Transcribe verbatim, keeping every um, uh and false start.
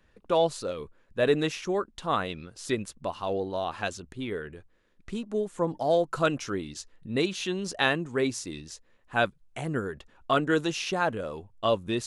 Also, that in the short time since Baha'u'llah has appeared, people from all countries, nations, and races have entered under the shadow of this